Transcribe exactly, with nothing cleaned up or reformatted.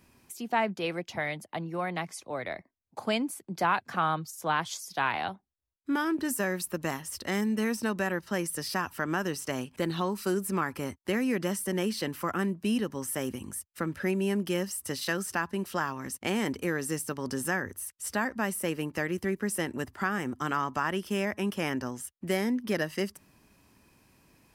sixty-five day returns on your next order. Quince.com slash style. Mom deserves the best, and there's no better place to shop for Mother's Day than Whole Foods Market. They're your destination for unbeatable savings. From premium gifts to show-stopping flowers and irresistible desserts. Start by saving thirty-three percent with Prime on all body care and candles. Then get a fifty